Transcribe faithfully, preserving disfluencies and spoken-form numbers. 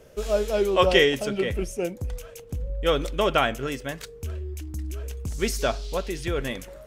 I, I will okay, die. It's okay. one hundred percent. Yo, no, no dying, please, man. Vista, what is your name?